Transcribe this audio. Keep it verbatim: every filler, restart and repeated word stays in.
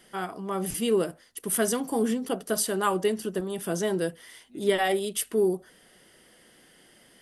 uma, uma vila, tipo, fazer um conjunto habitacional dentro da minha fazenda. E aí, tipo,